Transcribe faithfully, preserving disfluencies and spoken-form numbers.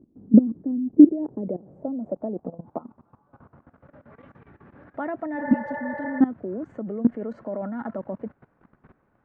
bahkan tidak ada sama sekali penumpang. Para penarik becak motor mengaku sebelum virus corona atau covid